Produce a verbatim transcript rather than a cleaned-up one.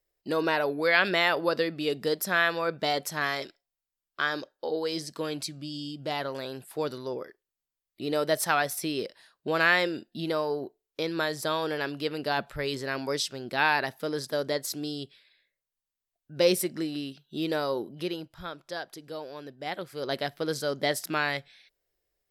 No matter where I'm at, whether it be a good time or a bad time, I'm always going to be battling for the Lord. You know, that's how I see it. When I'm, you know, in my zone and I'm giving God praise and I'm worshiping God, I feel as though that's me basically, you know, getting pumped up to go on the battlefield. Like, I feel as though that's my